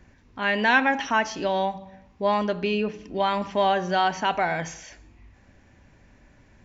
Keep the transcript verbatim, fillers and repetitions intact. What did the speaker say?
I never touch you, won't be one for the suburbs.